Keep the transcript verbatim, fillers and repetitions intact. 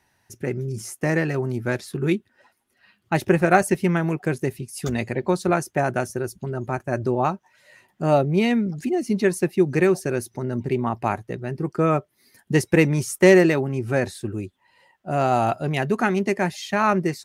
despre misterele universului, aș prefera să fie mai mult cărți de ficțiune. Cred că o să las pe Ada să răspundă în partea a doua. Mie vine sincer să fiu greu să răspund în prima parte, pentru că despre misterele universului îmi aduc aminte că așa am descoperit